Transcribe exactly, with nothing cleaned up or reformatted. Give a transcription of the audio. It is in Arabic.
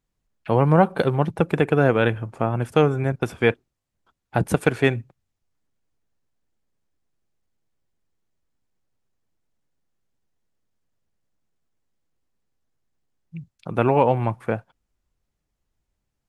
هو المركب المرتب كده كده هيبقى رخم، فهنفترض ان انت سافرت. هتسافر فين؟ ده لغة امك فعلا.